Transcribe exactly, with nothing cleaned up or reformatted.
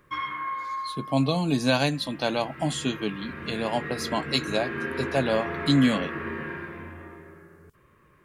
Cependant, les arènes sont alors ensevelies et leur emplacement exact est alors ignoré.